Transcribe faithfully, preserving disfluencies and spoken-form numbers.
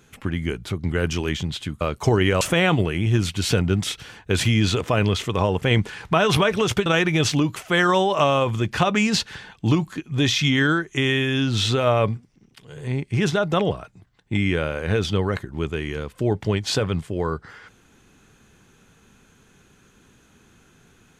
Pretty good. So congratulations to uh, Coryell's family, his descendants, as he's a finalist for the Hall of Fame. Miles Mikolas pitched tonight against Luke Farrell of the Cubbies. Luke this year is, um, he, he has not done a lot. He uh, has no record with a uh, four point seven four